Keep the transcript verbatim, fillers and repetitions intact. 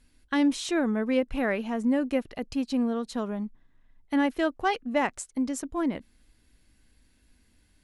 I am sure Maria Perry has no gift at teaching little children, and I feel quite vexed and disappointed.